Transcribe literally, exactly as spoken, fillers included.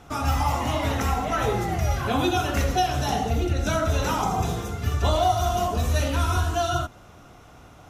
And we're going to declare that, that he deserves it all. Oh, we say our love.